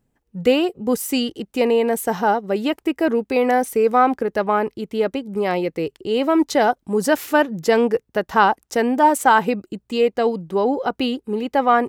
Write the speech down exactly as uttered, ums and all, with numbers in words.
दे बुस्सी इत्यनेन सह वैयक्तिकरूपेण सेवां कृतवान् इति अपि ज्ञायते, एवं च मुज़ऴ्ऴर् जङ्ग् तथा चन्दा साहिब् इत्येतौ द्वौ अपि मिलितवान्।